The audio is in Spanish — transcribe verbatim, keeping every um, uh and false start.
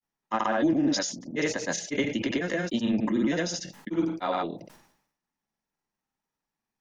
Algunas de estas etiquetas incluidas Lookout!